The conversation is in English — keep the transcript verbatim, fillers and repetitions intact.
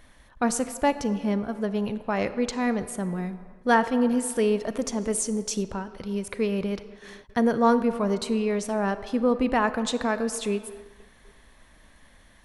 or suspecting him of living in quiet retirement somewhere, laughing in his sleeve at the tempest in the teapot that he has created, and that long before the two years are up he will be back on Chicago streets